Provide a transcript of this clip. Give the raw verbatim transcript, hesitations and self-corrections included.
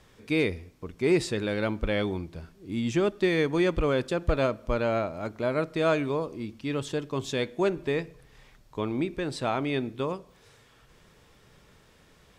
¿Qué? Porque esa es la gran pregunta. Y yo te voy a aprovechar para, para aclararte algo y quiero ser consecuente con mi pensamiento